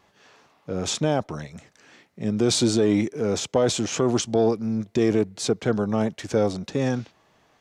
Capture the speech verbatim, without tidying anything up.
uh, snap ring. And this is a, a Spicer Service Bulletin dated September ninth, two thousand ten.